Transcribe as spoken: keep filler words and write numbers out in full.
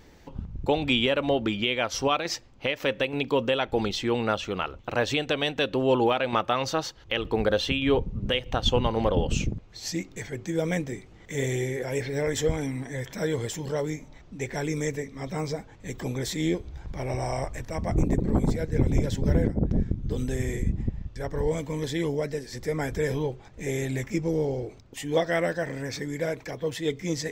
con Guillermo Villegas Suárez, jefe técnico de la Comisión Nacional. Recientemente tuvo lugar en Matanzas el congresillo de esta zona número dos. Sí, efectivamente. Eh, ahí se realizó en el estadio Jesús Rabí de Calimete, Matanzas, el congresillo para la etapa interprovincial de la Liga Azucarera, donde se aprobó en el congresillo jugar del sistema de tres dos. El equipo Ciudad Caracas recibirá el catorce y el quince